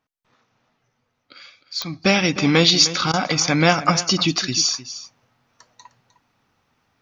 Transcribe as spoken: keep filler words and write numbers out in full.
Son père était magistrat et sa mère institutrice.